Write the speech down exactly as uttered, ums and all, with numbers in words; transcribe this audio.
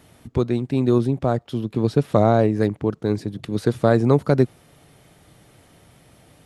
poder entender os impactos do que você faz, a importância do que você faz e não ficar